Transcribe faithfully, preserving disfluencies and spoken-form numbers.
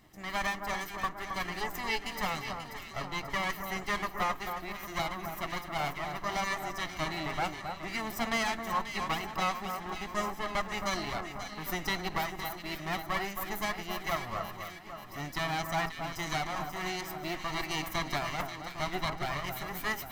निवारण चालीस कंप्लीट करने के लिए एक ही चांस। अब देखते हैं कि सिंचर लोग काफी स्पीड से जा रहे हैं, समझ में आ गया। हमने बोला है सिंचर कर ही लेगा क्योंकि उस समय यार चौक की बाइक काफी स्मूथली पर उसे मत कर लिया तो सिंचर की बाइक स्पीड में पर इसके साथ ये क्या हुआ, सिंचर साइड पीछे जा रहा है, उससे स्पीड पकड़ के एक साथ जाएगा तभी कर पाएगा।